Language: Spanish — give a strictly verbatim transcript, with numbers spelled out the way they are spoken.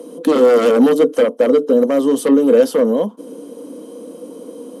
que debemos de tratar de tener más de un solo ingreso, ¿no?